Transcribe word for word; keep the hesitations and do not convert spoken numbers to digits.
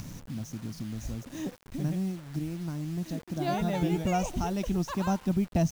messages message मैंने grade nine में check कराया था, बी प्लस था, लेकिन उसके बाद कभी टेस्ट